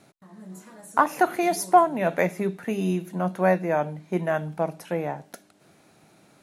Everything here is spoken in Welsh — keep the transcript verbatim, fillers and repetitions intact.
Allwch chi esbonio beth yw prif nodweddion hunan-bortread?